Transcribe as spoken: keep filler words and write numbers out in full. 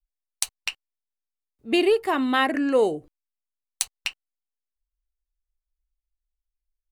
Birika mar lowo.